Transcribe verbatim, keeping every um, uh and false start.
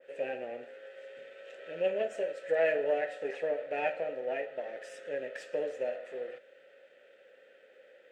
fan on. And then once that's dry, we'll actually throw it back on the light box and expose that for